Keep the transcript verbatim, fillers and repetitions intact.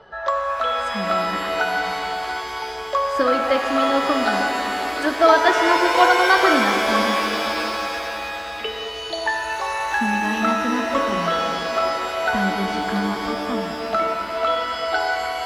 さようなら。そういった君の声がずっと私の心の中に鳴っている。君がいなくなってからだいぶ時間は経ったの。